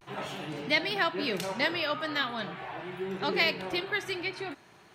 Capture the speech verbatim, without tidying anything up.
Let me help you. Let me open that one. Okay, Team Christine, get you a